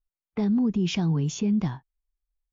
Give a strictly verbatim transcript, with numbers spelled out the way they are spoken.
但目的尚为先的。